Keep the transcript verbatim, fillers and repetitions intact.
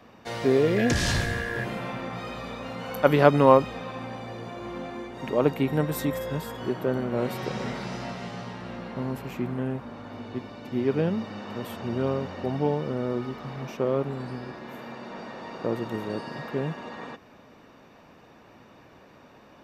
Okay. Aber wir haben nur... Wenn du alle Gegner besiegst, hast du deine Leiste an. Verschiedene Kriterien. Das höher Combo, äh, Schaden. Also bewerten, okay.